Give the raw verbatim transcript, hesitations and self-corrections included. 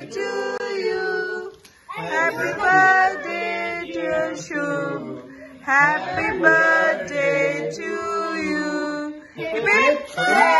To you, happy birthday dear Shubh, happy birthday to you.